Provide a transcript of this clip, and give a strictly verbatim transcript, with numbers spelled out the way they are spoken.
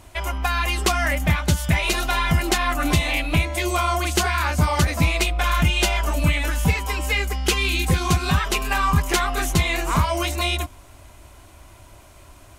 Everybody's worried about the state of our environment. And meant to always try as hard as anybody ever win. Persistence is the key to unlocking all accomplishments. Always need to